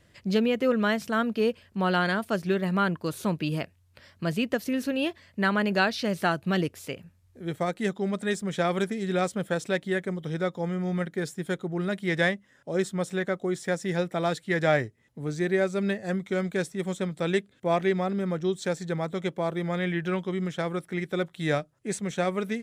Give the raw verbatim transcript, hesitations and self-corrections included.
जमीयत-उल-इस्लाम के मौलाना फजलुर रहमान को सौंपी है। मजीद तफसील सुनिए नामा निगार शहजाद मलिक से। वफाकी हुकूमत ने इस मशावरती इजलास में फैसला किया कि मुत्तहिदा कौमी मूवमेंट के इस्तीफ़े कबूल न किए जाएँ और इस मसले का कोई सियासी हल तलाश किया जाए। वज़ीर आज़म ने एम क्यू एम के इस्तीफ़ों से मुतालिक पार्लिमान में मौजूद सियासी जमातों के पार्लिमानी लीडरों को भी मशावरत के लिए तलब किया। इस मशावरती